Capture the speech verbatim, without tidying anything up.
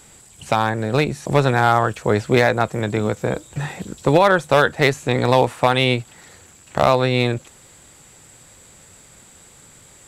sign. At least it wasn't our choice. We had nothing to do with it. The water started tasting a little funny, probably in